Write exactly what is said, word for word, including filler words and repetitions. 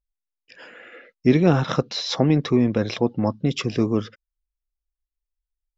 Эргэн харахад Сумын төвийн барилгууд модны чөлөөгөөр